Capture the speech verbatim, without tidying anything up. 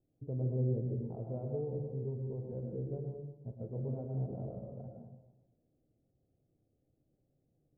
A Betlehemiek egy házából, a szúrósor erdőben, mert a gaborát már learatták.